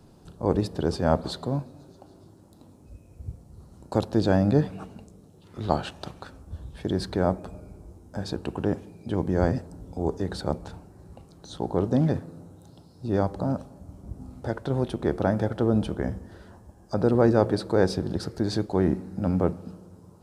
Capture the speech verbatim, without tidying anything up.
और इस तरह से आप इसको करते जाएंगे लास्ट तक। फिर इसके आप ऐसे टुकड़े जो भी आए वो एक साथ शो कर देंगे। ये आपका फैक्टर हो चुके हैं, प्राइम फैक्टर बन चुके हैं। अदरवाइज़ आप इसको ऐसे भी लिख सकते हैं जैसे कोई नंबर